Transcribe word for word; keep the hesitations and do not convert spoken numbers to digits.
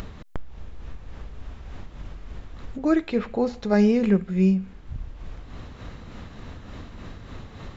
горький вкус твоей любви.